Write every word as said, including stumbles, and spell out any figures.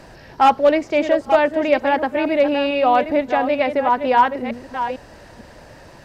polling station पर थोड़ी अफरा तफरी भी रही और फिर चंद एक ऐसे वाकयात